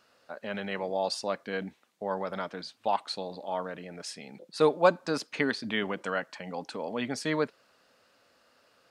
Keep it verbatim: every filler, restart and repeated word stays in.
and enable walls selected, or whether or not there's voxels already in the scene. So what does Pierce do with the rectangle tool? Well, you can see with